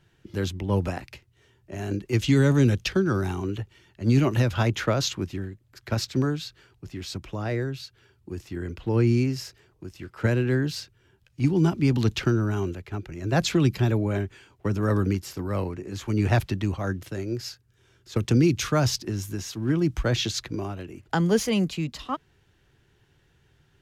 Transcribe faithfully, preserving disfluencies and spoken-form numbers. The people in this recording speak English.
there's blowback. And if you're ever in a turnaround and you don't have high trust with your customers, with your suppliers, with your employees, with your creditors, you will not be able to turn around a company. And that's really kind of where, where the rubber meets the road, is when you have to do hard things. So to me, trust is this really precious commodity. I'm listening to you talk.